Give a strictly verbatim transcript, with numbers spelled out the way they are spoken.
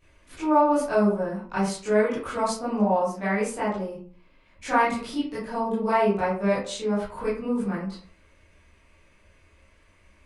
Floor was over. I strode across the moors very sadly, trying to keep the cold away by virtue of quick movement.